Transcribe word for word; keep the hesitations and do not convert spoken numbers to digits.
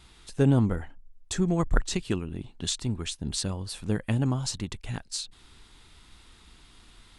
the number. Two more particularly distinguished themselves for their animosity to cats.